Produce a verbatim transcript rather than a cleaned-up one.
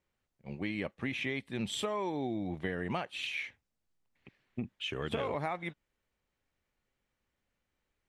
And we appreciate them so very much. Sure do. So how have you